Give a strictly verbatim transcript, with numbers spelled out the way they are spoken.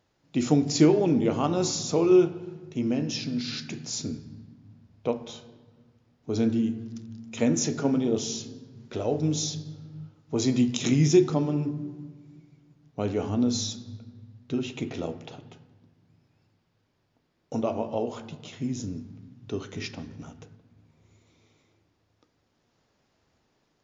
Die Funktion, Johannes soll die Menschen stützen. Dort, wo sie an die Grenze kommen ihres Glaubens, wo sie in die Krise kommen, weil Johannes durchgeglaubt hat und aber auch die Krisen durchgestanden hat.